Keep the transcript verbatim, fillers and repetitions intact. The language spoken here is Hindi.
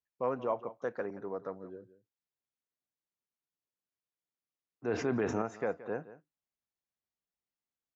पवन जॉब कब तक करेंगे तू बता मुझे। तो इसलिए बिजनेस कहते हैं।